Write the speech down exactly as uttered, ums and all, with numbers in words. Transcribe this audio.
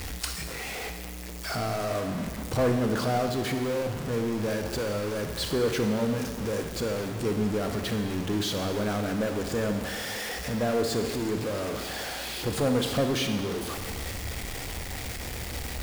um, parting of the clouds, if you will, maybe that uh, that spiritual moment that uh, gave me the opportunity to do so. I went out and I met with them, and that was at the uh, Performance Publishing Group.